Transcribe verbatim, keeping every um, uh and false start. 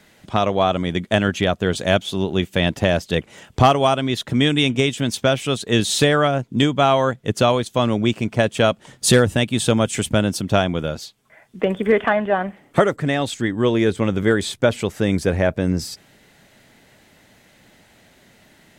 Potawatomi. The energy out there is absolutely fantastic. Potawatomi's community engagement specialist is Sarah Neubauer. It's always fun when we can catch up. Sarah, thank you so much for spending some time with us. Thank you for your time, John. Heart of Canal Street really is one of the very special things that happens